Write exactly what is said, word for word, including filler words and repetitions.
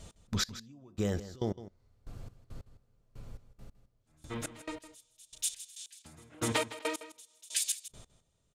We'll see you again soon.